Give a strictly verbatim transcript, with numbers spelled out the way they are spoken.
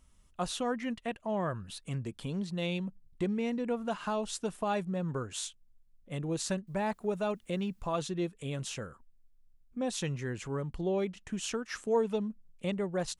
A sergeant-at-arms in the king's name demanded of the House the five members, and was sent back without any positive answer. Messengers were employed to search for them and arrest